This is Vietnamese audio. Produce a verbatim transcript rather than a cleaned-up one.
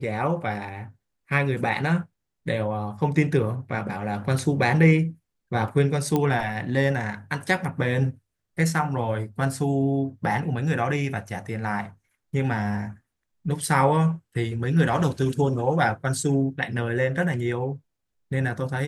giáo và hai người bạn đó đều ờ, không tin tưởng và bảo là Quan Su bán đi, và khuyên Quan Su là lên là ăn chắc mặt bền. Cái xong rồi Quan Su bán của mấy người đó đi và trả tiền lại, nhưng mà lúc sau á, thì mấy người đó đầu tư thua lỗ và Quan Su lại nời lên rất là nhiều, nên là tôi thấy